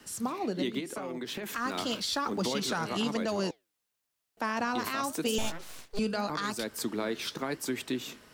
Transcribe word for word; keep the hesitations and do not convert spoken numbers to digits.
smaller than Ihr me, geht so Geschäft I nach can't shop what she shop, even though it's five dollar outfit. You know, I seid zugleich streitsüchtig